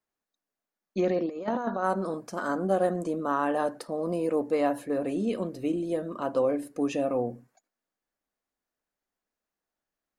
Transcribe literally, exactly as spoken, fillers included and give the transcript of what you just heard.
Ihre Lehrer waren unter anderem die Maler Tony Robert-Fleury und William Adolphe Bouguereau.